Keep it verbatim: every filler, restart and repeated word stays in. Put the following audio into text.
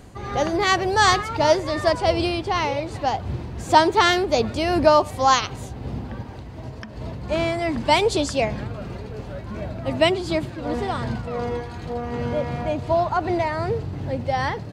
Doesn't happen much because they're such heavy-duty tires, but sometimes they do go flat. And there's benches here. There's benches here for people to sit on. They, they fold up and down like that.